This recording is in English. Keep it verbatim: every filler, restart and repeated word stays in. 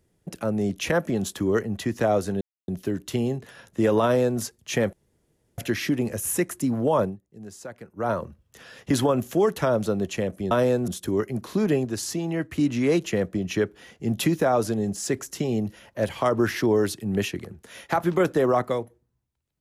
On the Champions Tour in two thousand thirteen, the Allianz champion after shooting a sixty-one in the second round. He's won four times on the Champions Allianz Tour, including the Senior P G A Championship in two thousand sixteen at Harbor Shores in Michigan. Happy birthday, Rocco.